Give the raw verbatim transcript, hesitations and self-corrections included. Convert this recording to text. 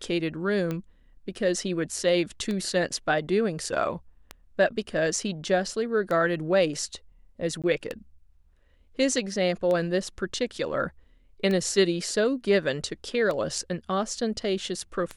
dedicated room because he would save two cents by doing so, but because he justly regarded waste as wicked. His example in this particular, in a city so given to careless and ostentatious profanity,